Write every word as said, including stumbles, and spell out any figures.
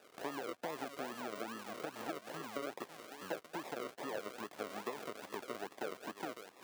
qu'on n'aurait pas été élu en deux mille dix-sept, vient-il donc d'acter sa rupture avec le président? Ça, c'est peut-être votre cas.